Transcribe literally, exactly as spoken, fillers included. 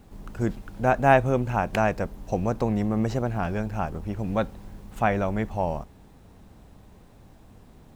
คือได้ได้เพิ่มถาดได้แต่ผมว่าตรงนี้มันไม่ใช่ปัญหาเรื่องถาดหรอกพี่ผมว่าไฟเราไม่พอ